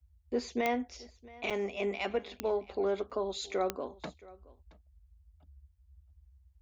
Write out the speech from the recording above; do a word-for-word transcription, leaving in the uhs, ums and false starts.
This meant an inevitable political struggle.